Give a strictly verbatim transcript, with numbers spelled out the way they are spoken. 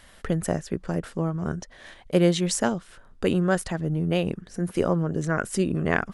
"Princess," replied Florimond, "it is yourself, but you must have a new name, since the old one does not suit you now."